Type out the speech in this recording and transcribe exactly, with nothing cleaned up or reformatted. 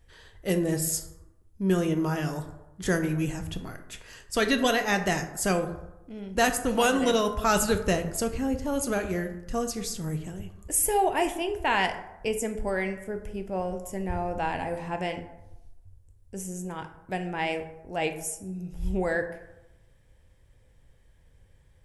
in this million mile journey we have to march. So I did want to add that. So mm, that's the positive. One little positive thing. So Kelly, tell us about your, tell us your story, Kelly. So I think that it's important for people to know that I haven't, this has not been my life's work